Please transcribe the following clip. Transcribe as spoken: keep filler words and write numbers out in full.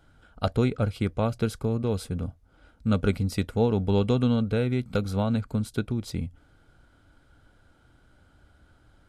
а то й архіпастерського досвіду. Наприкінці твору було додано дев'ять так званих конституцій.